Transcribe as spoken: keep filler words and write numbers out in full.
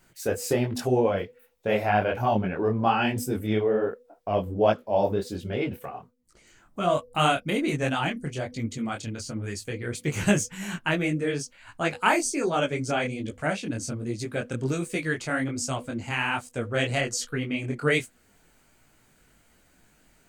It's that same toy they have at home, and it reminds the viewer of what all this is made from. Well, uh, maybe then I'm projecting too much into some of these figures because, I mean, there's like, I see a lot of anxiety and depression in some of these. You've got the blue figure tearing himself in half, the redhead screaming, the gray